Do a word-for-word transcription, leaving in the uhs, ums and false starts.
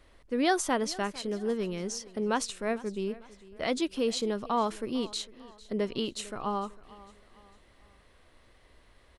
The real satisfaction of living is, and must forever be, the education of all for each, and of each for all.